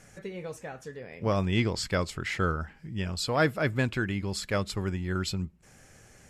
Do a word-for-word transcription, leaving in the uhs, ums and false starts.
what the Eagle Scouts are doing. Well, and the Eagle Scouts for sure. You know, so I've I've mentored Eagle Scouts over the years, and